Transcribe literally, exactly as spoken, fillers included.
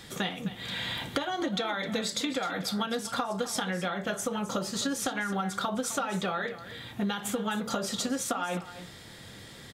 thing. Then on the dart, there's two darts. One is called the center dart. That's the one closest to the center, and one's called the side dart, and that's the one closest to the side.